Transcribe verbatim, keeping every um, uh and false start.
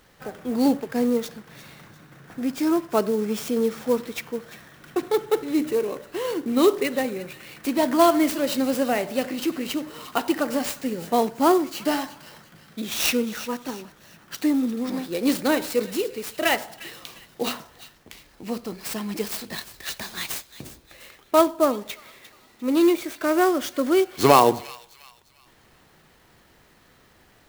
Глупо, конечно. Ветерок подул в весеннюю форточку. Ветерок. Ну, ты даешь. Тебя главное срочно вызывает. Я кричу, кричу, а ты как застыла. Пал Палыч? Да. Еще не хватало. Что ему нужно? Ой, я не знаю, сердитый, страсть. О, вот он сам идет сюда. Дождалась. Пал Палыч, мне Нюся сказала, что вы... Звал.